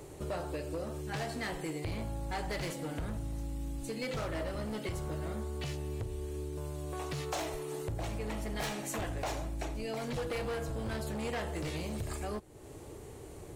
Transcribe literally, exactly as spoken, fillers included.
ಉಪ್ಪು ಹಾಕ್ಬೇಕು. ಅರಶಿನ ಹಾಕ್ತಿದ್ದೀನಿ ಅರ್ಧ ಟೀ ಸ್ಪೂನು, ಚಿಲ್ಲಿ ಪೌಡರ್ ಒಂದು ಟೀ ಸ್ಪೂನು. ಇದನ್ನ ಚೆನ್ನಾಗಿ ಮಿಕ್ಸ್ ಮಾಡಬೇಕು. ಈಗ ಒಂದು ಟೇಬಲ್ ಸ್ಪೂನ್ ಅಷ್ಟು ನೀರು ಹಾಕ್ತಿದ್ದೀನಿ.